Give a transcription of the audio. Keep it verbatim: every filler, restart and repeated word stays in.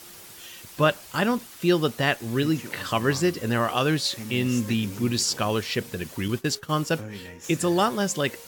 But I don't feel that that really covers it, and there are others in the Buddhist scholarship that agree with this concept. It's a lot less like